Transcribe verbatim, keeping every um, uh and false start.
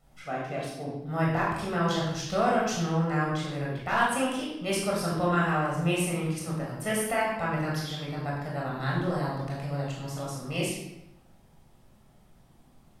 v Švajčiarsku. Moje babky ma už ako štvoročnú naučili robiť palacinky. Neskôr som pomáhala s miesením kysnutého cesta. Pamätám si, že mi tam babka dala mandle alebo také voľa, čo musela som miesť.